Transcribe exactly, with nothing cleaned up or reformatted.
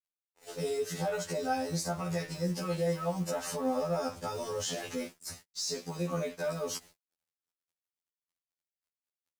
Eh, fijaros que la, en esta parte de aquí dentro ya lleva un transformador adaptador, o sea que se puede conectar a los